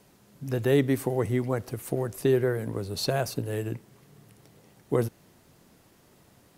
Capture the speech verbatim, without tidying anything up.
The day before he went to Ford Theater and was assassinated was